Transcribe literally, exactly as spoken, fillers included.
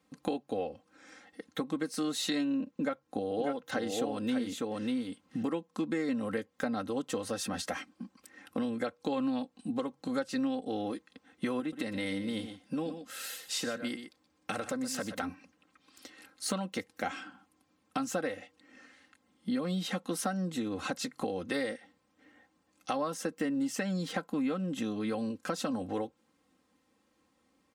高校特別支援学校を対象に、対象にブロック塀の劣化などを調査しました。この学校のブロック勝ちの要利点にの調べ改めさびたん。その結果、アンサレよんひゃくさんじゅうはち校で合わせてにせんひゃくよんじゅうよん箇所のブロッ